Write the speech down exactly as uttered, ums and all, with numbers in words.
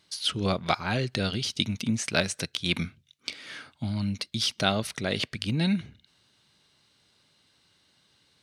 zur Wahl der richtigen Dienstleister geben. Und ich darf gleich beginnen.